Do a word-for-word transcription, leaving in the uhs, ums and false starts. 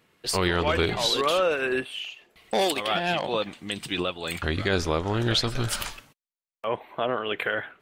Oh, you're on the base. Rush. Holy cow. People are meant to be leveling. Are you guys leveling or something? Oh, I don't really care.